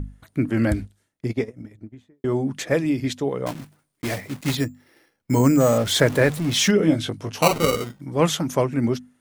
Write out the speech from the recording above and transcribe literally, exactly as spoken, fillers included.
Den vil man ikke af med den. Vi ser jo utallige historier om, ja, i disse måneder Sadat i Syrien, som på trods af voldsomt folkelig modstand